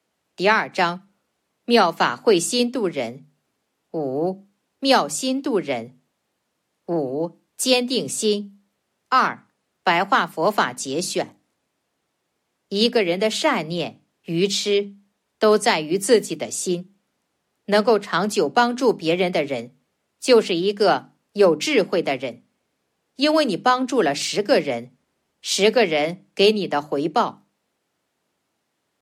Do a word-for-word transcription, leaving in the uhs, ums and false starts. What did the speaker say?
第二章，妙法会心度人。五、妙心度人。五、坚定心。二、白话佛法节选。一个人的善念、愚痴，都在于自己的心。能够长久帮助别人的人，就是一个有智慧的人。因为你帮助了十个人，十个人给你的回报。